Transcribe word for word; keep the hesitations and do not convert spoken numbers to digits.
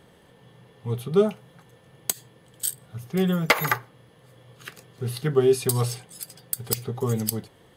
вот сюда, отстреливается. То есть, либо если у вас эта штуковина будет